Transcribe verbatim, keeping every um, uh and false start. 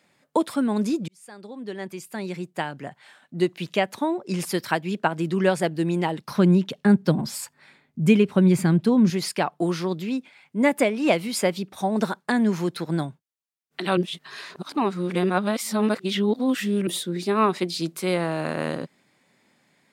autrement dit du syndrome de l'intestin irritable. Depuis quatre ans, il se traduit par des douleurs abdominales chroniques intenses. Dès les premiers symptômes jusqu'à aujourd'hui, Nathalie a vu sa vie prendre un nouveau tournant. Alors, quand je voulais m'arrêter sur ma jour, je me souviens, en fait, j'étais... Euh...